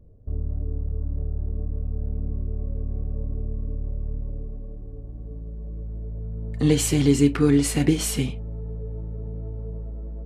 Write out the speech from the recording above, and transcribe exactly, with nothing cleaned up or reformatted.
Laissez les épaules s'abaisser.